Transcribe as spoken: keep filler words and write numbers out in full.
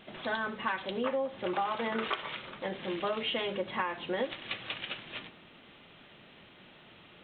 some pack of needles, some bobbins, and some bow shank attachments.